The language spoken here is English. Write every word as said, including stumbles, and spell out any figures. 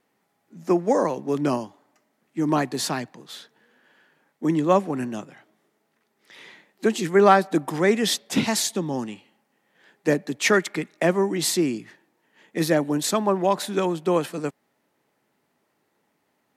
The world will know you're my disciples when you love one another. Don't you realize the greatest testimony that the church could ever receive is that when someone walks through those doors for the